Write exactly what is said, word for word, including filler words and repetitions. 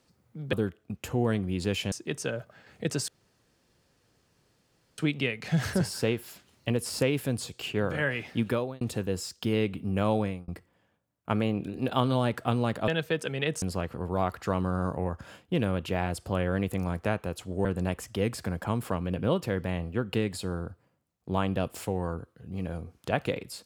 other touring musicians. It's a it's a sweet gig. It's a safe and it's safe and secure. Very. You go into this gig knowing, I mean, unlike unlike benefits. I mean, it's like a rock drummer or, you know, a jazz player or anything like that. That's where the next gig's going to come from. In a military band, your gigs are lined up for, you know, decades.